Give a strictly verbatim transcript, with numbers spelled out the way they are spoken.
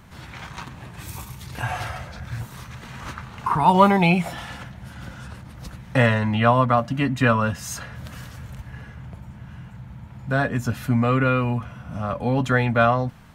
crawl underneath, and y'all are about to get jealous. That is a Fumoto uh, oil drain valve.